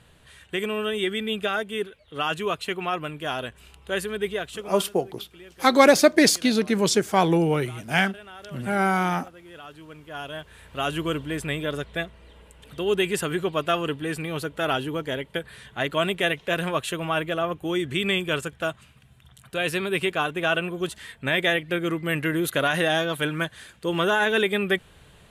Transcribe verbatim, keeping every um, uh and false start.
लेकिन उन्होंने ये भी नहीं कहा कि राजू अक्षय कुमार बन के आ रहे हैं। तो ऐसे में देखिए Akshay Kumar aos poucos. Agora essa pesquisa que você falou aí, né? Raju बन के आ रहे हैं, राजू को रिप्लेस नहीं कर सकते हैं। तो वो देखिए सभी को पता वो रिप्लेस नहीं हो सकता। राजू का कैरेक्टर आइकॉनिक कैरेक्टर है, वो अक्षय कुमार के अलावा कोई भी नहीं कर सकता। तो ऐसे में देखिए कार्तिक आर्यन को कुछ नए कैरेक्टर के रूप में इंट्रोड्यूस कराया जाएगा फिल्म में, तो मज़ा आएगा। लेकिन देख